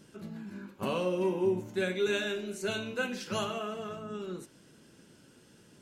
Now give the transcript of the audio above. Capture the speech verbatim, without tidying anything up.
Auf der glänzenden Straße